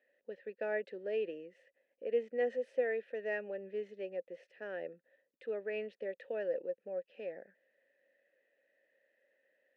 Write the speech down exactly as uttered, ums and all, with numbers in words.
With regard to ladies, it is necessary for them when visiting at this time to arrange their toilet with more care.